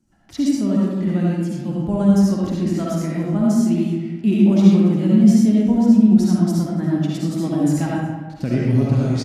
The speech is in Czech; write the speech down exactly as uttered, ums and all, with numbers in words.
Tři století trvajícího polensko-přibyslavského panství i o životě ve městě po vzniku samostatného Československa. Tady je bohatá